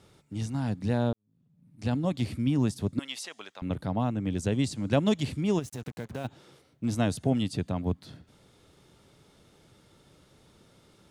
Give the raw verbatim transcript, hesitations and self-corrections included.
не знаю, для, для многих милость, вот, ну не все были там наркоманами или зависимыми, для многих милость — это когда, не знаю, вспомните там вот